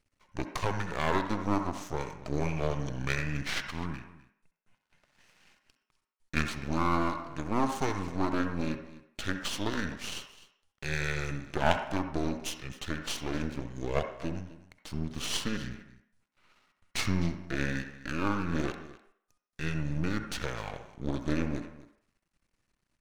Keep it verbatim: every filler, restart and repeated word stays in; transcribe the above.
but coming out of the riverfront, going on the main street, is where, the riverfront is where they would take slaves and dock their boats and take slaves and walk them through the city to an area in Midtown where they would